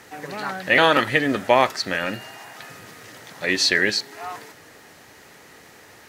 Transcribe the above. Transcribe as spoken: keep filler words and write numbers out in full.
Hang on, I'm hitting the box, man. Are you serious?